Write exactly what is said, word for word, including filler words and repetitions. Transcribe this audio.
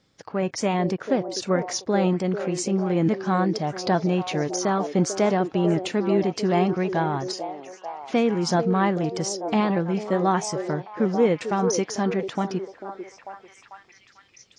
Quakes and eclipses were explained increasingly in the context of nature itself instead of being attributed to angry gods. Thales of Miletus, an early philosopher who lived from six hundred twenty